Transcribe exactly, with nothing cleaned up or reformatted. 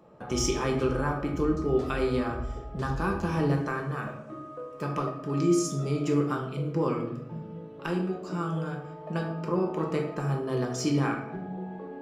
At si Idol Rapi Tulfo ay uh, nakakahalata na kapag police major ang involved ay mukhang uh, nagpro-protektahan na lang sila.